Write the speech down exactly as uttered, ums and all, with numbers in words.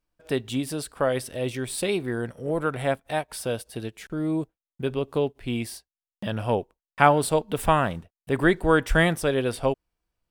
accepted Jesus Christ as your Savior in order to have access to the true biblical peace and hope. How is hope defined? The Greek word translated as hope